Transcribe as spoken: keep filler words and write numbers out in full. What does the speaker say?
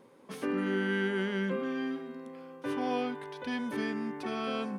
Frühling folgt dem Winter